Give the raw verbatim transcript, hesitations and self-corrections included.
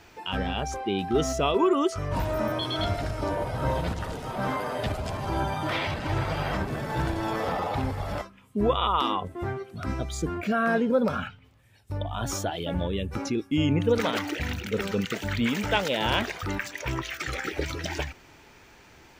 ada Stegosaurus. Wow, mantap sekali teman-teman. Wah, saya mau yang kecil ini teman-teman, berbentuk bintang ya.